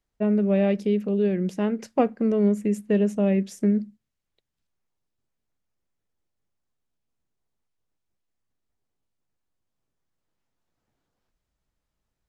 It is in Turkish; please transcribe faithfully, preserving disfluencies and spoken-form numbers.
Ben de bayağı keyif alıyorum. Sen tıp hakkında nasıl hislere sahipsin?